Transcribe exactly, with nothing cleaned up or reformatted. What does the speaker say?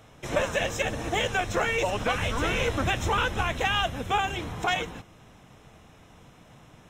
Position in the trees. Oh, the, my team, the Tron back out, burning faith.